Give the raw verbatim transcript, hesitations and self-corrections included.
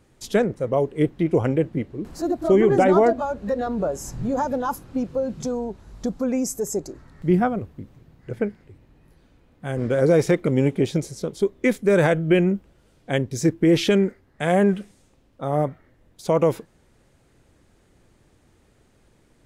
strength, about eighty to one hundred people. So the problem so you is divert, not about the numbers. You have enough people to, to police the city. We have enough people, definitely. And as I said, communication system. So if there had been anticipation and uh, sort of